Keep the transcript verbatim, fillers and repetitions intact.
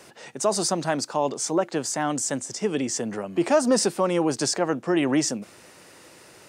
It's also sometimes called selective sound sensitivity syndrome, because misophonia was discovered pretty recently.